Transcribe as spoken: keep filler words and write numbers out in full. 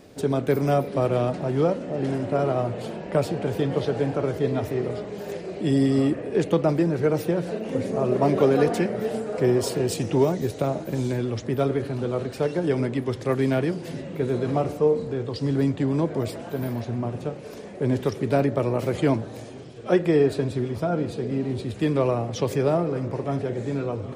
Leche materna para ayudar a alimentar a casi trescientos setenta recién nacidos. Y esto también es gracias pues, al banco de leche que se sitúa, que está en el Hospital Virgen de la Rixaca, y a un equipo extraordinario que desde marzo de dos mil veintiuno pues, tenemos en marcha en este hospital y para la región. Hay que sensibilizar y seguir insistiendo a la sociedad la importancia que tiene la